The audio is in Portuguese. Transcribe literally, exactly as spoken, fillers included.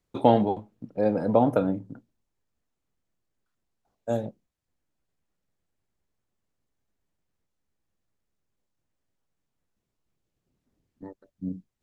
combo. É, é bom também. É.